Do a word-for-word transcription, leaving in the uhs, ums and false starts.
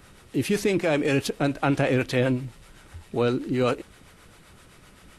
If you think I'm anti-Eritrean, well, you are